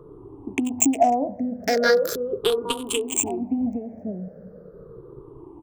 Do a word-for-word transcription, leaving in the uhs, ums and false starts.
B T O, M I T, and B J C.